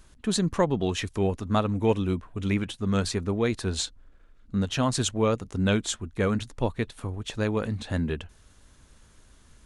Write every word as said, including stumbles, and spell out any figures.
It was improbable, she thought, that Madame Gordeloup would leave it to the mercy of the waiters, and the chances were that the notes would go into the pocket for which they were intended.